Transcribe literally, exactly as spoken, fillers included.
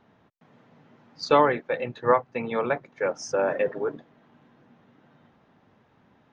Sorry for interrupting your lecture, Sir Edward.